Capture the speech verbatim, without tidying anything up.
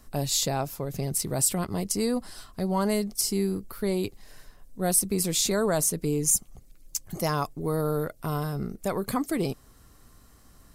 a chef or a fancy restaurant might do. I wanted to create recipes or share recipes that were um, that were comforting.